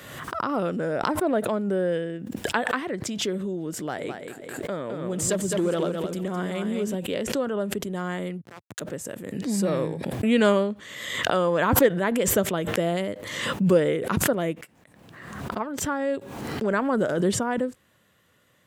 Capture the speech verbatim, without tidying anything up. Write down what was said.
I don't know. I feel like on the, I, I had a teacher who was like, like um, when stuff was due at eleven fifty-nine, he was like, yeah, it's due at eleven fifty-nine, pick up at seven. Mm-hmm. So, you know, um, I feel I get stuff like that, but I feel like I'm the type, when I'm on the other side of